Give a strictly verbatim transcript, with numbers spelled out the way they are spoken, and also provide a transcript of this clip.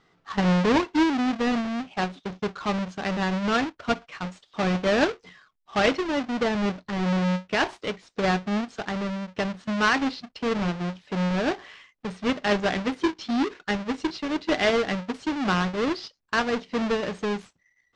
Hallo ihr Lieben, herzlich willkommen zu einer neuen Podcast-Folge. Heute mal wieder mit einem Gastexperten zu einem ganz magischen Thema, wie ich finde. Es wird also ein bisschen tief, ein bisschen spirituell, ein bisschen magisch, aber ich finde, es ist